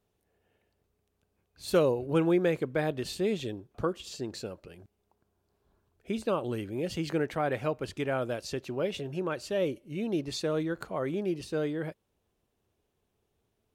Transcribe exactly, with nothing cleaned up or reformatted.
So when we make a bad decision purchasing something, he's not leaving us. He's going to try to help us get out of that situation. He might say, you need to sell your car. You need to sell your...